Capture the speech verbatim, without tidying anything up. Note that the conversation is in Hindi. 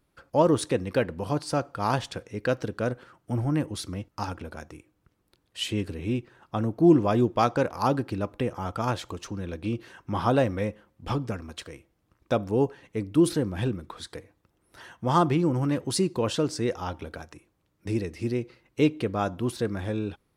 और उसके निकट बहुत सा काष्ठ एकत्र कर उन्होंने उसमें आग लगा दी। शीघ्र ही अनुकूल वायु पाकर आग की लपटें आकाश को छूने लगी। महालय में भगदड़ मच गई। तब वो एक दूसरे महल में घुस गए। वहां भी उन्होंने उसी कौशल से आग लगा दी। धीरे धीरे एक के बाद दूसरे महल